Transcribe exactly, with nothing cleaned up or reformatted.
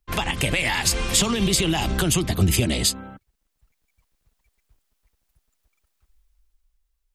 Para que veas. Solo en Vision Lab. Consulta condiciones.